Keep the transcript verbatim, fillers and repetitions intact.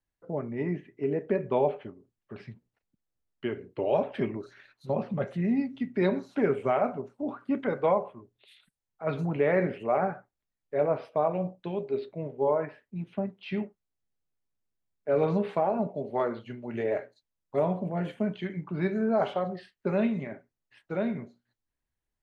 japonês, ele é pedófilo. Assim, pedófilo? Nossa, mas que, que termo pesado. Por que pedófilo? As mulheres lá, elas falam todas com voz infantil. Elas não falam com voz de mulher, falam com voz infantil. Inclusive, eles achavam estranha, estranho